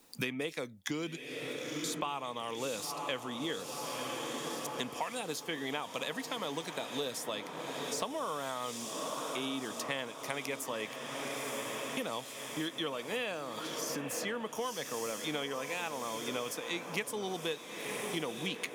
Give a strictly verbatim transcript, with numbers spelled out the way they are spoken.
They make a good spot on our list every year. And part of that is figuring out, but every time I look at that list, like somewhere around eight or ten, it kind of gets like, you know, you're, you're like, eh, Sincere McCormick or whatever. You know, you're like, I don't know. You know, it's, it gets a little bit, you know, weak.